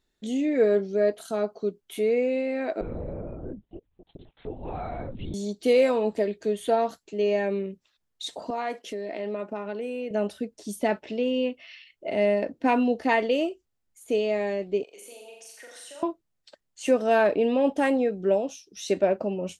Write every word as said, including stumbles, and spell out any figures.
Dit, elle veut être à côté, heu, pour, heu, visiter en quelque sorte les, hem je crois qu'elle m'a parlé d'un truc qui s'appelait, heu, Pamukkale. C'est, heu, des c'est une excursion sur, heu, une montagne blanche. Je sais pas comment je